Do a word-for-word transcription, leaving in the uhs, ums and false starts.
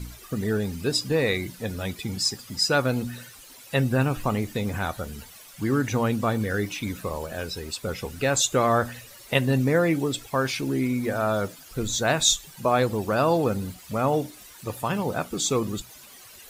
premiering this day in nineteen sixty-seven, and then a funny thing happened. We were joined by Mary Chieffo as a special guest star, and then Mary was partially uh, possessed by Laurel, and, well, the final episode was